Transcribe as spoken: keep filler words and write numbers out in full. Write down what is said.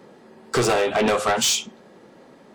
Because I, I know French.